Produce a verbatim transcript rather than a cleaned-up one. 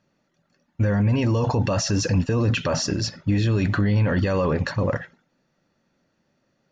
There are many local buses and village buses, usually green or yellow in color.